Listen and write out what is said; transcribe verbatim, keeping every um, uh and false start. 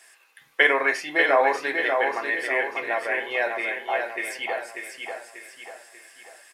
pero recibe pero la orden de permanecer en la bahía de Algeciras.